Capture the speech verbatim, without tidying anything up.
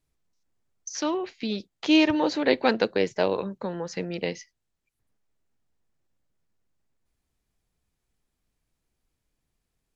Sofi, qué hermosura y cuánto cuesta o cómo se mira eso.